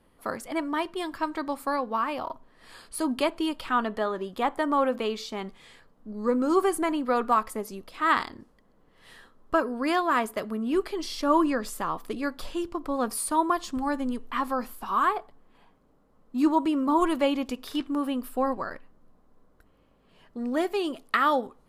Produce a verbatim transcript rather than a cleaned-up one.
first, and it might be uncomfortable for a while. So get the accountability, get the motivation, remove as many roadblocks as you can. But realize that when you can show yourself that you're capable of so much more than you ever thought, you will be motivated to keep moving forward. Living out